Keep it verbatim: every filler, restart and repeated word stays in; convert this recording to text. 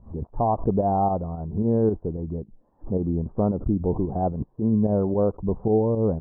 get talked about on here, so they get maybe in front of people who haven't seen their work before. And